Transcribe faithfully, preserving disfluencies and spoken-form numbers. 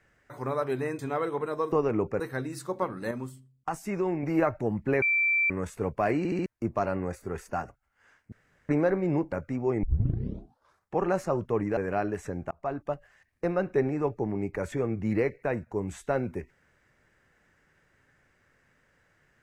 Jornada violenta, mencionaba el gobernador del de Jalisco, Pablo Lemus. Ha sido un día complejo para nuestro país y para nuestro estado. Primer minuto activo y por las autoridades federales en Tapalpa, he mantenido comunicación directa y constante